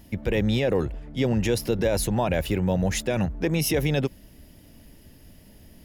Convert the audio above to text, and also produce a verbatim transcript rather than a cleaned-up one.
premierul. E un gest de asumare, afirmă Moșteanu. Demisia vine după